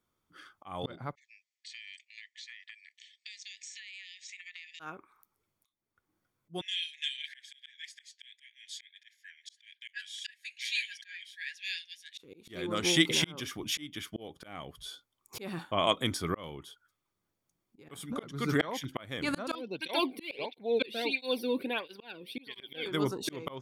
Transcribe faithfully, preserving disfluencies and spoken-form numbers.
I'll. What happened to Luke C, didn't it? I was about to say, yeah, I've seen a video of that. Well, no, no, this is slightly different. I think she was going for it as well, wasn't she? she yeah, no, she she out. just she just walked out. Yeah. Uh, into the road. Yeah. There were some no, good, good reactions dog. by him. Yeah, the dog, no, no, the, the dog, dog did, dog but out. she was walking out as well. She was yeah, on the phone, they, wasn't were, she? They were both